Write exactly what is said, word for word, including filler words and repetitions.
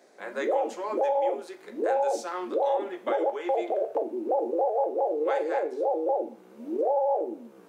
And I control the music and the sound only by waving my hands.